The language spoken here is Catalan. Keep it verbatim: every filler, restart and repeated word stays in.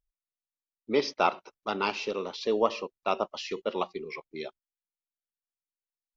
Més tard va nàixer la seva sobtada passió per la filosofia.